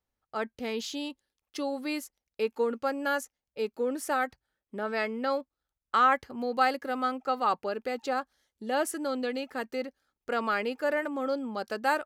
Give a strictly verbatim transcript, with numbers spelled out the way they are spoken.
अठ्ठ्यांयशीं चोवीस एकोणपन्नास एकोणसाठ णव्याण्णव आठ मोबायल क्रमांक वापरप्याच्या लस नोंदणी खातीर प्रमाणीकरण म्हणून मतदार